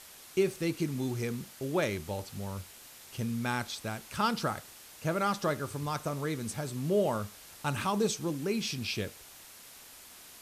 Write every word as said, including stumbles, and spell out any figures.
if they can woo him away. Baltimore can match that contract. Kevin Ostreicher from Locked On Ravens has more on how this relationship